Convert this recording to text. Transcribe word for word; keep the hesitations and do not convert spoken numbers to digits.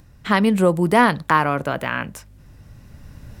همین ربودن قرار دادند.